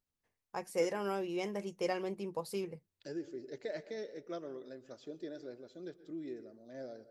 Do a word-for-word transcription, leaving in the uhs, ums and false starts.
Acceder a una vivienda es literalmente imposible. Es difícil. Es que, es que eh, claro, lo- la inflación tiene eso, la inflación destruye la moneda.